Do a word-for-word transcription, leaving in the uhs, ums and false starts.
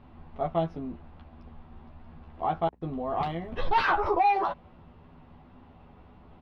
If I find some... If I find some more iron... Oh my...